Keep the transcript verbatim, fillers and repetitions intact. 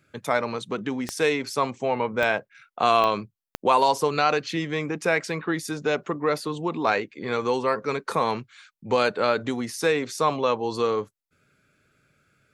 entitlements, but do we save some form of that um, while also not achieving the tax increases that progressives would like? You know, those aren't going to come, but uh, do we save some levels of